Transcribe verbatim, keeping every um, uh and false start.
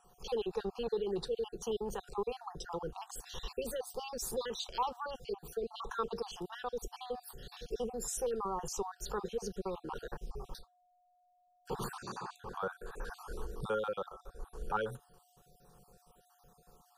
Penny competed in the twenty eighteen Korean Winter Olympics. Risa's team snatched everything from that competition: medals, pins, even samurai swords from his grandmother. Uh, I've